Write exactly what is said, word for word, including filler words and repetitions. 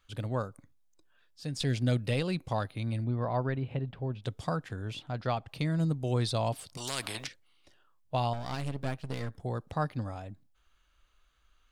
was going to work. Since there's no daily parking and we were already headed towards departures, I dropped Kieran and the boys off with the luggage while I headed back to the airport park and ride.